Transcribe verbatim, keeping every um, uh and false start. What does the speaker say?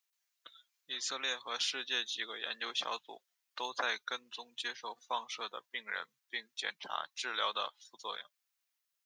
以色列和世界几个研究小组都在跟踪接受放射的病人并检查治疗的副作用。